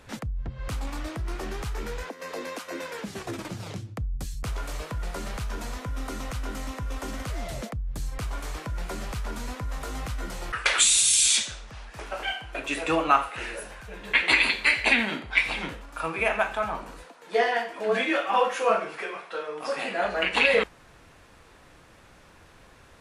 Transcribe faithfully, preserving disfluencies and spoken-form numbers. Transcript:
Just don't laugh, please. Can we get McDonald's? Yeah. Go video outro and we'll get McDonald's. Okay, now, man.